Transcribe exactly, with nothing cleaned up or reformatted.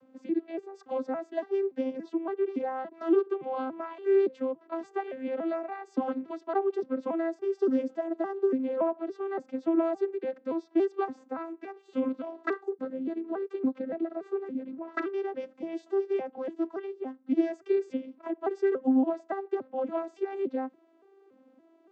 Sin esas cosas la gente en su mayoría no lo tomó a mal. De hecho, hasta le dieron la razón, pues para muchas personas esto de estar dando dinero a personas que solo hacen directos es bastante absurdo. Por culpa de ella igual tengo que dar la razón a ella igual. Primera vez que estoy de acuerdo con ella, y es que sí, al parecer hubo bastante apoyo hacia ella.